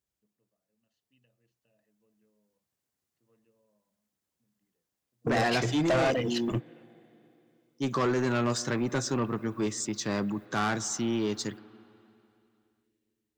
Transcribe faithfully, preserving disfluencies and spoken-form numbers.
provare, una sfida questa che voglio, che voglio, come dire... Beh, alla fine i, i goal della nostra vita sono proprio questi, cioè buttarsi e cercare